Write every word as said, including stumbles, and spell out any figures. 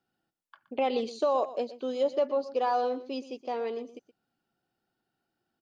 Realizó estudios de posgrado en física en el Instituto